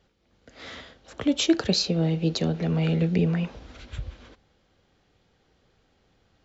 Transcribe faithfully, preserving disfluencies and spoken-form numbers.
включи красивое видео для моей любимой